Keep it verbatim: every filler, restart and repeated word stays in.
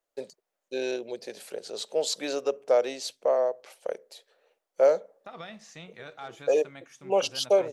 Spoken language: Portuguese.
Senti eh, muita diferença. Se conseguires adaptar isso, pá, perfeito. Hã? Está bem, sim. Eu, às vezes É, também costumo nós fazer na gostamos.